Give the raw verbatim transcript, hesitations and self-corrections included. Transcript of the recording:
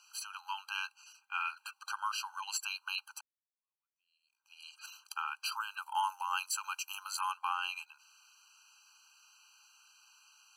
student loan debt, uh, commercial real estate may potentially the, the uh, trend of online, so much Amazon buying and